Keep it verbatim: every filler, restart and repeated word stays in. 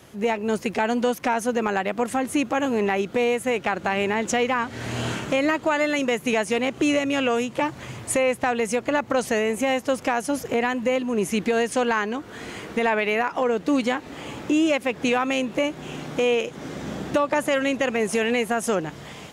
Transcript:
Diagnosticaron dos casos de malaria por falcíparo en la I P S de Cartagena del Chairá, en la cual en la investigación epidemiológica se estableció que la procedencia de estos casos eran del municipio de Solano, de la vereda Orotuya, y efectivamente eh, toca hacer una intervención en esa zona.